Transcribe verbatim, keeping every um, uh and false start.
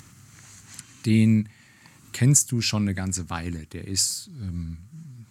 den kennst du schon eine ganze Weile. Der ist ähm,